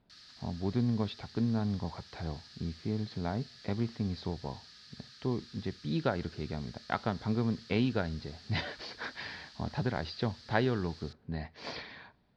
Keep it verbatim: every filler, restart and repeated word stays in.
어, 모든 것이 다 끝난 것 같아요. It feels like everything is over. 네, 또 이제 B가 이렇게 얘기합니다. 약간 방금은 A가 이제 어, 다들 아시죠? 다이얼로그. 네.